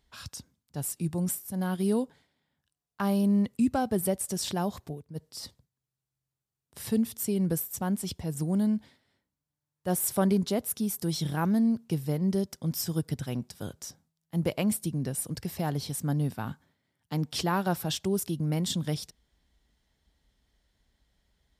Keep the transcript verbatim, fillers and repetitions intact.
acht. Das Übungsszenario: ein überbesetztes Schlauchboot mit fünfzehn bis zwanzig Personen, das von den Jetskis durch Rammen gewendet und zurückgedrängt wird. Ein beängstigendes und gefährliches Manöver. Ein klarer Verstoß gegen Menschenrechte.